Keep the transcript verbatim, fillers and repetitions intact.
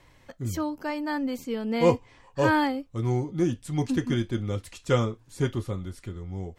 紹介なんですよね。うん、はい。あのね、いつも来てくれてるなつきちゃん生徒さんですけども、